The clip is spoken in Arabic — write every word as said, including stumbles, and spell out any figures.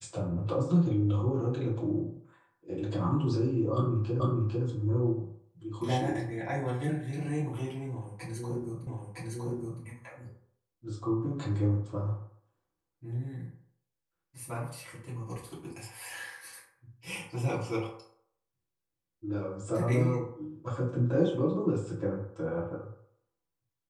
استنى، انت قصدك اللي هو الراجل ابو اللي كان عنده زي ارمل كده ارمل كده في دماغه لا بيخش لا ي- اللي ايوه غير غير رينو غير رينو كان سكوربيو كان سكوربيو جامد قوي. السكوربيون كان جامد فعلا. امم بس ما عرفتش اختمها برضه للاسف. لا بصراحه. لا بس طب انا ايه؟ ما ختمتهاش برضه، بس كانت آه، حلوه.